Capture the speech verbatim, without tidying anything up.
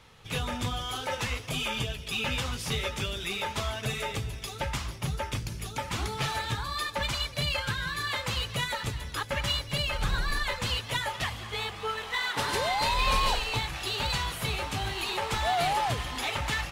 कमाल रे की अखियों से गोली मारे अपनी दीवानी का अपनी दीवानी का करते बुरा हाल रे अखियों से गोली मारे लड़का